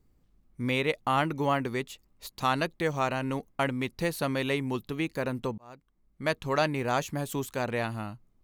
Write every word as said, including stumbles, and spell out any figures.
ਮੇਰੇ ਆਂਢ ਗੁਆਂਢ ਵਿੱਚ ਸਥਾਨਕ ਤਿਉਹਾਰਾਂ ਨੂੰ ਅਣਮਿੱਥੇ ਸਮੇਂ ਲਈ ਮੁਲਤਵੀ ਕਰਨ ਤੋਂ ਬਾਅਦ ਮੈਂ ਥੋੜ੍ਹਾ ਨਿਰਾਸ਼ ਮਹਿਸੂਸ ਕਰ ਰਿਹਾ ਹਾਂ।